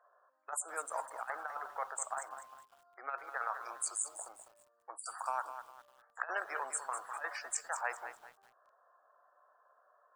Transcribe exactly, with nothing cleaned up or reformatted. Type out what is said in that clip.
Lassen wir uns auf die Einladung Gottes ein, immer wieder nach ihm zu suchen und zu fragen. Trennen wir uns von falschen Sicherheiten